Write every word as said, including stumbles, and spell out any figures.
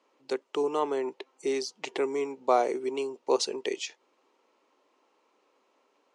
The tournament is determined by winning percentage.